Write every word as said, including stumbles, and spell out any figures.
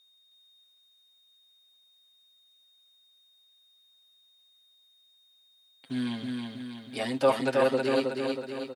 إمم، إمم، يعني أنت واخد بالك الرياضة ديّة